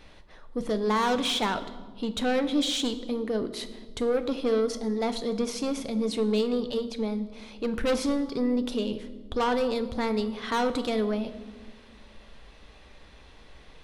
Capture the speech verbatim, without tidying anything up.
With a loud shout, he turned his sheep and goats toward the hills and left Odysseus and his remaining eight men imprisoned in the cave, plotting and planning how to get away.